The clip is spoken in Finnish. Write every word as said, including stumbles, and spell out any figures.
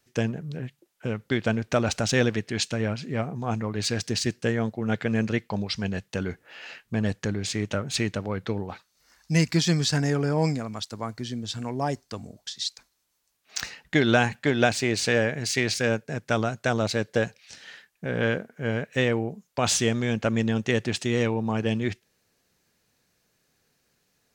sitten pyytänyt tällaista selvitystä ja, ja mahdollisesti sitten jonkunnäköinen rikkomusmenettely menettely siitä, siitä voi tulla. Niin, kysymyshän ei ole ongelmasta, vaan kysymyshän on laittomuuksista. Kyllä, kyllä siis, siis tällaiset E U-passien myöntäminen on tietysti E U-maiden yhteydessä.